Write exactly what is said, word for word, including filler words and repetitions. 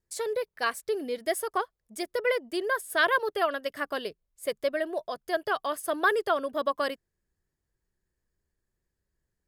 ଆକ୍ସନ୍‌ରେ casting ନିର୍ଦ୍ଦେଶକ ଯେତେବେଳେ ଦିନସାରା ମୋତେ ଅଣଦେଖା କଲେ, ସେତେବେଳେ ମୁଁ ଅତ୍ୟନ୍ତ ଅସମ୍ମାନିତ ଅନୁଭବ କରି